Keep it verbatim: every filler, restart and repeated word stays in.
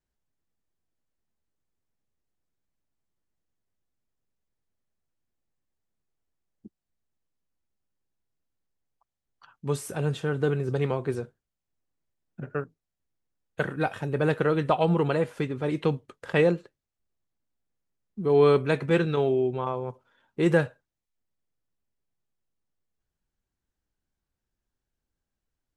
بص، الان شيرر ده بالنسبه لي معجزه. الر- الر- لا، خلي بالك الراجل ده عمره ما لعب في فريق توب، تخيل. وبلاك بيرن ومع، ايه ده؟